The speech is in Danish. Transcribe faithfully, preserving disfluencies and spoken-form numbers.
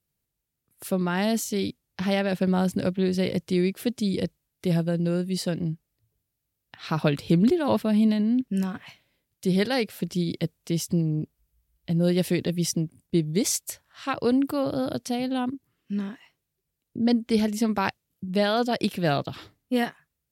for mig at se, har jeg i hvert fald meget sådan en oplevelse af, at det er jo ikke fordi, at det har været noget, vi sådan har holdt hemmeligt over for hinanden. Nej. Det er heller ikke fordi, at det sådan er noget, jeg føler, at vi sådan bevidst har undgået at tale om. Nej. Men det har ligesom bare været der, ikke været der. Ja.